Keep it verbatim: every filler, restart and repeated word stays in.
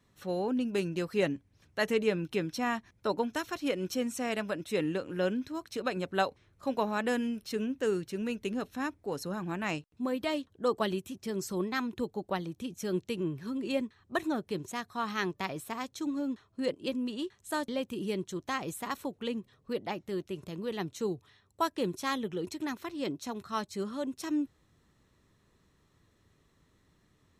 phố Ninh Bình điều khiển. Tại thời điểm kiểm tra, tổ công tác phát hiện trên xe đang vận chuyển lượng lớn thuốc chữa bệnh nhập lậu, không có hóa đơn chứng từ chứng minh tính hợp pháp của số hàng hóa này. Mới đây, đội quản lý thị trường số năm thuộc Cục Quản lý Thị trường tỉnh Hưng Yên bất ngờ kiểm tra kho hàng tại xã Trung Hưng, huyện Yên Mỹ do Lê Thị Hiền trú tại xã Phục Linh, huyện Đại Từ, tỉnh Thái Nguyên làm chủ. Qua kiểm tra, lực lượng chức năng phát hiện trong kho chứa hơn trăm